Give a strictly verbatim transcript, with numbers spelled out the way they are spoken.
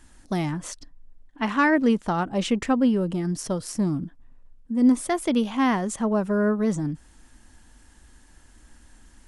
Last, I hardly thought I should trouble you again so soon. The necessity has, however, arisen.